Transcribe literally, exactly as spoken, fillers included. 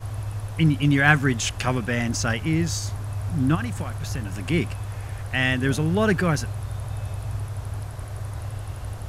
in, in your average cover band, say, is ninety-five percent of the gig. And there's a lot of guys that